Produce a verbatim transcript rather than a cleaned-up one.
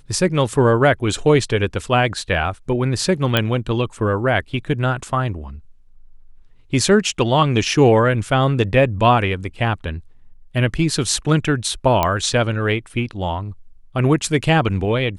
The signal for a wreck was hoisted at the flagstaff, but when the signalman went to look for a wreck, he could not find one. He searched along the shore and found the dead body of the captain and a piece of splintered spar seven or eight feet long, on which the cabin boy had